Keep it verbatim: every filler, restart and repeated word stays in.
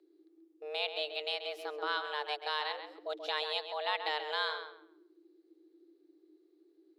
में डिग्गने दी संभावना दे कारण ऊंचाइयें कोला डरना।